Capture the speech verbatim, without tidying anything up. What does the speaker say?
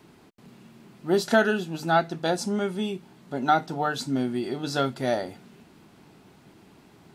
Wristcutters was not the best movie, but not the worst movie. It was okay.